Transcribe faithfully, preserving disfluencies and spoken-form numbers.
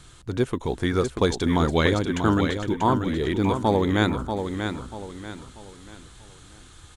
The difficulty thus placed in my way I determined to obviate in the following manner.